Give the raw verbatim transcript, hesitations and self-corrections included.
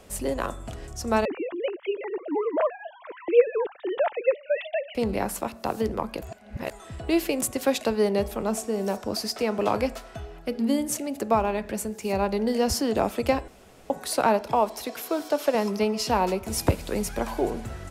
Selina, som är kvinnliga svarta vinmaken. Nu finns det första vinet från Selina på Systembolaget. Ett vin som inte bara representerar det nya Sydafrika, också är ett avtryck fullt av förändring, kärlek, respekt och inspiration.